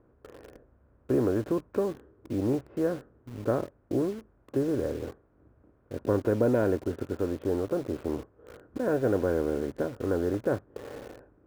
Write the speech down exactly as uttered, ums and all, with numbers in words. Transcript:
Prima di tutto inizia da un desiderio. E quanto è banale questo che sto dicendo, tantissimo, ma è anche una verità, una verità.